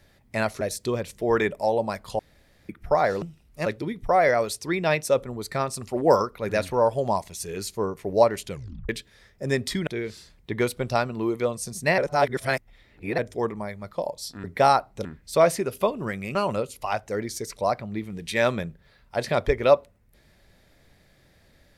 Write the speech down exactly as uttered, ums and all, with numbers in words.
And I still had forwarded all of my calls the week prior. And like the week prior, I was three nights up in Wisconsin for work. Like that's where our home office is for, for Waterstone. And then two nights to, to go spend time in Louisville and Cincinnati. I thought you're fine. He had forwarded my, my calls. Mm. Forgot that. Mm. So I see the phone ringing. I don't know. It's five thirty, six o'clock. I'm leaving the gym, and I just kind of pick it up.